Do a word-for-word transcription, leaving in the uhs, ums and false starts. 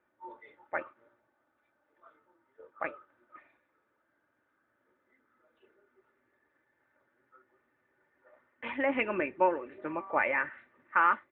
Bye. Bye.拎起個微波爐做乜鬼啊？吓？